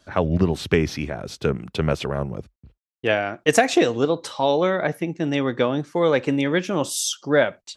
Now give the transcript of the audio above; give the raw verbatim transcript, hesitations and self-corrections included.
how little space he has to to mess around with. Yeah, it's actually a little taller, I think, than they were going for. Like in the original script,